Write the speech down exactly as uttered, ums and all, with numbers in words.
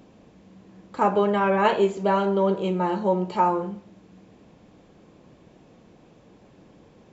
Carbonara is well known in my hometown